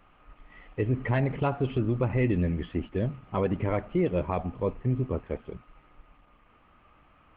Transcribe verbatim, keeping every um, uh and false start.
Es ist keine klassische Superheldinnen-Geschichte, aber die Charaktere haben trotzdem Superkräfte.